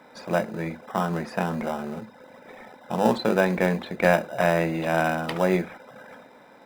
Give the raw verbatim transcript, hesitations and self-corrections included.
select the primary sound driver. I'm also then going to get a uh, wave